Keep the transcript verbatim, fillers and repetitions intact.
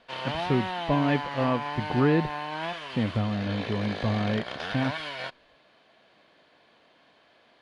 episode five of The Grid. Sam Fowler and I'm joined by staff